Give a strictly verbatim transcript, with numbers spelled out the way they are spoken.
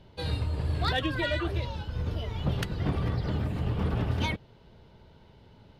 Laju sikit, laju sikit.